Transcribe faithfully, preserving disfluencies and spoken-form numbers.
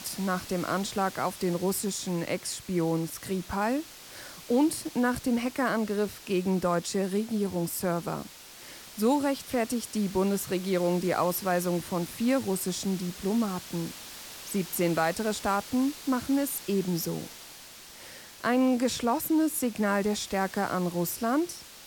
nach dem Anschlag auf den russischen Ex-Spion Skripal und nach dem Hackerangriff gegen deutsche Regierungsserver. So rechtfertigt die Bundesregierung die Ausweisung von vier russischen Diplomaten. siebzehn weitere Staaten machen es ebenso. Ein geschlossenes Signal der Stärke an Russland?